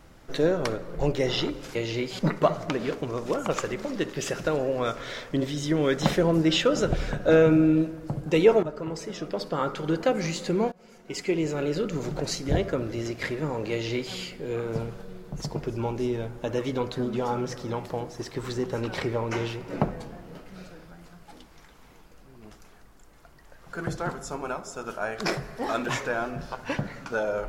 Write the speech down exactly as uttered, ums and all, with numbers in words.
Engagés, engagés ou pas d'ailleurs, on va voir, ça dépend, peut-être que certains auront euh, une vision euh, différente des choses. Euh, d'ailleurs, on va commencer, je pense, par un tour de table, justement. Est-ce que les uns les autres, vous vous considérez comme des écrivains engagés ? euh, Est-ce qu'on peut demander à David Anthony Durham ce qu'il en pense ? Est-ce que vous êtes un écrivain engagé ? Could we start with someone else so that I understand the